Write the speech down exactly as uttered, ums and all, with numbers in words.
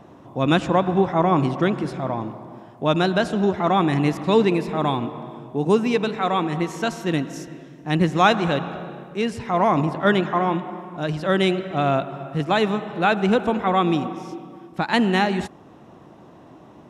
وَمَشْرَبُهُ haram, his drink is haram. وَمَلْبَسُهُ haram, and his clothing is haram. وَغُذِيَ بِالْحَرَامِ, and his sustenance and his livelihood is haram. He's earning haram, uh, he's earning uh, his liv livelihood from haram means. فَأَنَّا